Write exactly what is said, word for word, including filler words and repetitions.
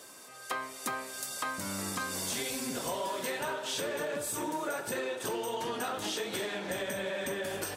جین‌های نقش صورت تو نقشه